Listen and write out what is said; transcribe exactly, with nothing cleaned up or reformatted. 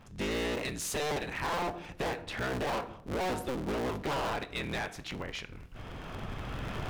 did and said and how that turned out was the will of God in that situation.